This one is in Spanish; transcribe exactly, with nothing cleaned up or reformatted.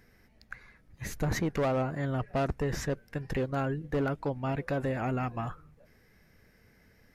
Está situada en la parte septentrional de la comarca de Alhama.